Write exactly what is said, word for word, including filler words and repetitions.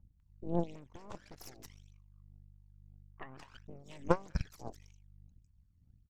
university and university